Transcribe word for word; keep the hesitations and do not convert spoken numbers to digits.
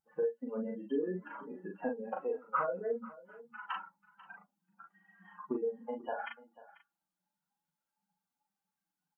first thing we need to do is determine our test program. We then enter, enter.